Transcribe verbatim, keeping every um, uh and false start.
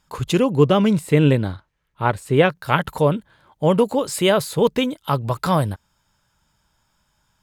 ᱠᱷᱩᱪᱨᱟᱹ ᱜᱩᱫᱟᱹᱢᱤᱧ ᱥᱮᱱ ᱞᱮᱱᱟ ᱟᱨ ᱥᱮᱭᱟ ᱠᱟᱴᱷ ᱠᱷᱚᱱ ᱚᱰᱚᱠᱚᱜ ᱥᱮᱭᱟ ᱥᱚ ᱛᱮᱧ ᱟᱠᱵᱟᱠᱟᱣ ᱮᱱᱟ ᱾